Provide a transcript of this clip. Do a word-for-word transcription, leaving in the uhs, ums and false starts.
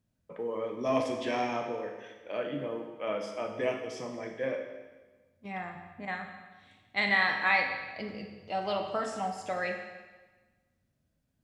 or lost a job or, uh, you know, uh, s a death or something like that. Yeah, yeah. And, uh, I and, uh, a little personal story